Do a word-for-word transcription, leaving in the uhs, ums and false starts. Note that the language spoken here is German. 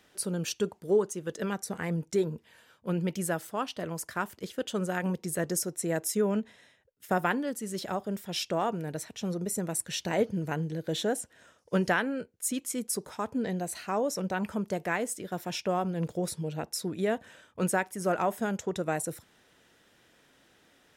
zu einem Stück Brot, sie wird immer zu einem Ding. Und mit dieser Vorstellungskraft, ich würde schon sagen, mit dieser Dissoziation, verwandelt sie sich auch in Verstorbene. Das hat schon so ein bisschen was Gestaltenwandlerisches. Und dann zieht sie zu Cotton in das Haus und dann kommt der Geist ihrer verstorbenen Großmutter zu ihr und sagt, sie soll aufhören, tote weiße Frauen